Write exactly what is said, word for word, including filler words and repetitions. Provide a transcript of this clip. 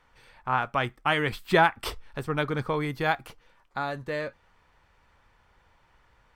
uh, by Irish Jack, as we're now going to call you, Jack. And uh,